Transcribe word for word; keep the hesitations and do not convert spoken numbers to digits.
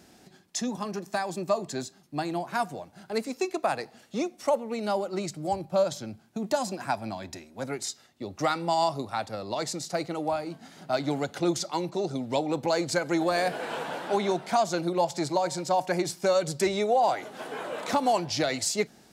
two hundred thousand voters may not have one. And if you think about it, you probably know at least one person who doesn't have an I D, whether it's your grandma who had her licence taken away, uh, your recluse uncle who rollerblades everywhere, or your cousin who lost his licence after his third D U I. Come on, Jace, you...